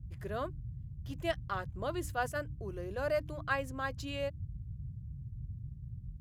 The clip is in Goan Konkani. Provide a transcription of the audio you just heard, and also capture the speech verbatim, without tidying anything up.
विक्रम, कितें आत्मविस्वासान उलयलो रे तूं आयज माचयेर!